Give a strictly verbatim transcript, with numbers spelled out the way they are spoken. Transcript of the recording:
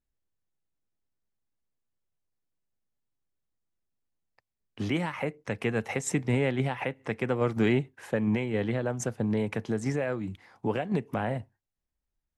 ليها حتة كده، تحس ان هي ليها حتة كده برضو ايه، فنية، ليها لمسة فنية، كانت لذيذة قوي. وغنت معاه.